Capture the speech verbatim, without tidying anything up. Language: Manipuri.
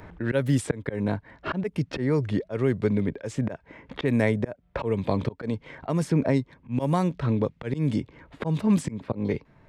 ꯔꯕꯤ ꯁꯪꯀꯔꯅ ꯍꯟꯗꯛꯀꯤ ꯆꯌꯣꯜꯒꯤ ꯑꯔꯣꯏꯕ ꯅꯨꯃꯤꯠ ꯑꯁꯤꯗ ꯆꯦꯟꯅꯥꯏꯗ ꯊꯧꯔꯝ ꯄꯥꯡꯊꯣꯛꯀꯅꯤ, ꯑꯃꯁꯨꯡ ꯑꯩ ꯃꯃꯥꯡ ꯊꯪꯕ ꯄꯔꯤꯡꯒꯤ ꯐꯝꯐꯝꯁꯤꯡ ꯐꯪꯂꯦ꯫